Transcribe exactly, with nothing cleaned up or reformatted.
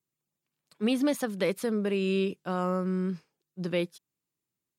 my sme sa v decembri um, dvetisíc